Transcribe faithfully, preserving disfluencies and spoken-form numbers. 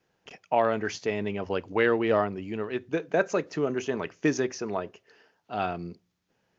our understanding of like where we are in the universe. It, th- that's like to understand like physics and like um,